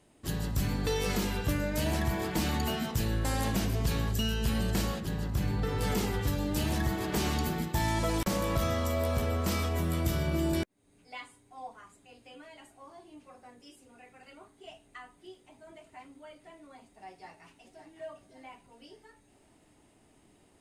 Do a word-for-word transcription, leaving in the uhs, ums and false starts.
El tema de las hojas es importantísimo. Recordemos que aquí es donde está envuelta nuestra yaca. Esto es lo, la cobija